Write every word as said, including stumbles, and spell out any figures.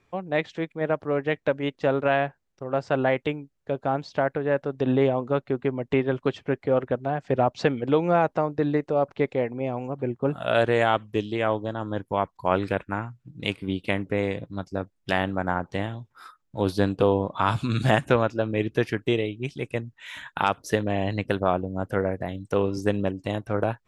और next week मेरा project अभी चल रहा है, थोड़ा सा लाइटिंग का काम स्टार्ट हो जाए तो दिल्ली आऊँगा, क्योंकि मटेरियल कुछ प्रोक्योर करना है। फिर आपसे मिलूंगा, आता हूँ दिल्ली तो आपकी एकेडमी आऊँगा बिल्कुल। अरे आप दिल्ली आओगे ना, मेरे को आप कॉल करना। एक वीकेंड पे मतलब प्लान बनाते हैं। उस दिन तो आप मैं तो मतलब मेरी तो छुट्टी रहेगी, लेकिन आपसे मैं निकलवा लूंगा थोड़ा टाइम, तो उस दिन मिलते हैं थोड़ा।